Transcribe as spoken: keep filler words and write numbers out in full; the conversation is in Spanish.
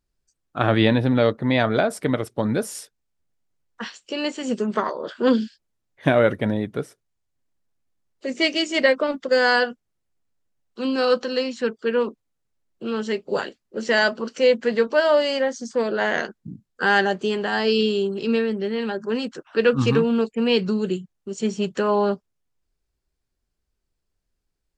Ah, bien, ese milagro que me hablas, que me respondes. Ah, es que necesito un favor. A ver, ¿qué necesitas? Es que quisiera comprar un nuevo televisor, pero no sé cuál. O sea, porque pues yo puedo ir así sola a la tienda y, y me venden el más bonito, pero quiero Ujú. uno que me dure. Necesito